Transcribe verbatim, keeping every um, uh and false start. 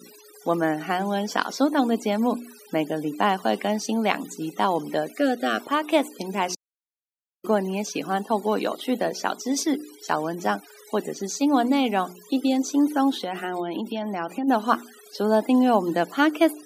我们韩文小书童的节目每个礼拜会更新两集到我们的各大 Podcast 平台。如果你也喜欢透过有趣的小知识、小文章或者是新闻内容，一边轻松学韩文一边聊天的话，除了订阅我们的 Podcast